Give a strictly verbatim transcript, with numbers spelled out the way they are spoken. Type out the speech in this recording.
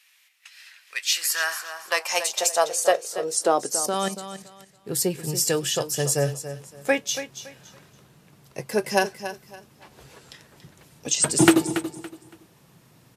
which is uh, located just down the steps on the starboard side. You'll see from the still shots there's a fridge, a cooker, which is just